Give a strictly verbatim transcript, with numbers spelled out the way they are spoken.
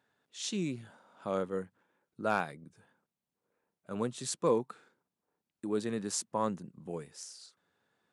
She, however, lagged, and when she spoke, it was in a despondent voice.